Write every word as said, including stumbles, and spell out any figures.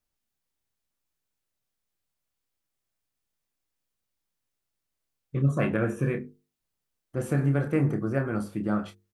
E lo sai, deve essere, deve essere divertente, così almeno sfidiamoci.